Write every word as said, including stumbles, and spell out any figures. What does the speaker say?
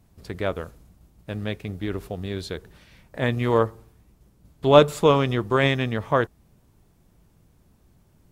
together and making beautiful music. And your blood flow in your brain and your heart